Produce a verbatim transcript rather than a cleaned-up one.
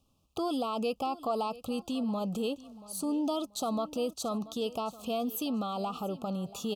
तो लागेका कलाकृति मध्ये सुन्दर चमकले चम्किएका फ्यान्सी मालाहरू पनि थिए।